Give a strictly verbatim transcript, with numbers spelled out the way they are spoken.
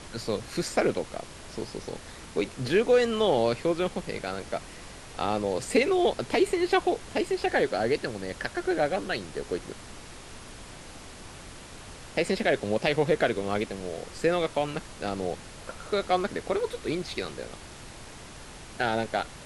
そう、フッサルとか、そうそうそう。こうじゅうごえんの標準歩兵がなんか、あの、性能、対戦車歩、対戦車火力上げてもね、価格が上がんないんだよ、こいつ。対戦車火力も対歩兵火力も上げても、性能が変わんなくて、あの、価格が変わんなくて、これもちょっとインチキなんだよな。あー、なんか、